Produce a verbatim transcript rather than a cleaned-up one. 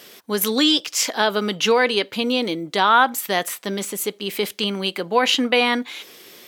was leaked of a majority opinion in Dobbs, that's the Mississippi fifteen-week abortion ban.